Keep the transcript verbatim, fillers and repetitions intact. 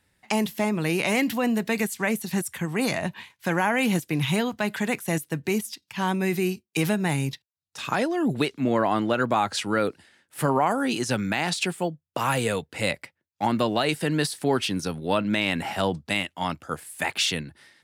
and family, and win the biggest race of his career, Ferrari has been hailed by critics as the best car movie ever made. Tyler Whitmore on Letterboxd wrote, Ferrari is a masterful biopic on the life and misfortunes of one man hell-bent on perfection.